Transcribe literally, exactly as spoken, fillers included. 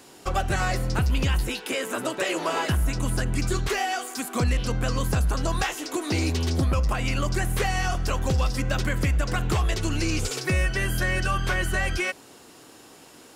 Pra trás, as minhas riquezas não tenho mais. Nasci com o sangue de Deus, fui escolhido pelo céu, então não mexe comigo. O meu pai enlouqueceu, trocou a vida perfeita pra comer do lixo. Vive sendo perseguido.